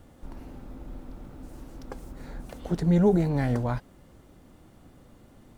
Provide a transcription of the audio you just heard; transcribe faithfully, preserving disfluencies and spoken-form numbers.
กูจะมีลูกยังไงวะ